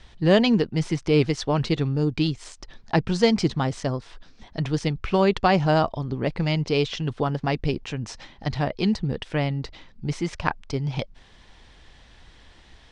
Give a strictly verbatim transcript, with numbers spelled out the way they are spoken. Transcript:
Learning that Missus Davis wanted a modiste, I presented myself, and was employed by her on the recommendation of one of my patrons and her intimate friend, Missus Captain Hetton.